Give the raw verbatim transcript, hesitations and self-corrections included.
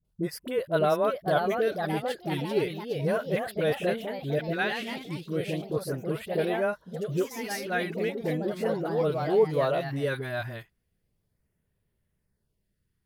इसके अलावा capital H के लिए यह एक्सप्रेशन लैप्लाशियन इक्वेशन को संतुष्ट करेगा, जो इस स्लाइड में कंडीशन नंबर दो द्वारा दिया गया है।